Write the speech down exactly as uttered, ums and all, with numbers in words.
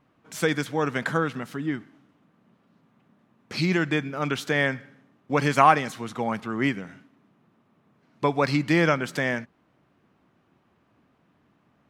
say this word of encouragement for you. Peter didn't understand what his audience was going through either. But what he did understand